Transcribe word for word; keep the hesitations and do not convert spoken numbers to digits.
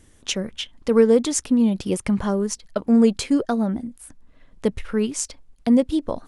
Church, the religious community, is composed of only two elements, the priest and the people.